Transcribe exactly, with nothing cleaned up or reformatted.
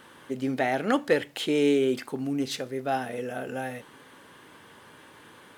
d'inverno perché il comune ci aveva e la la